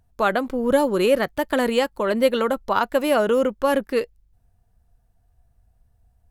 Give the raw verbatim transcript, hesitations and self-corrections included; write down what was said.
படம் பூரா ஒரே ரத்த களரியா குழந்தைகளோட பாக்கவே அருவருப்பா இருக்கு.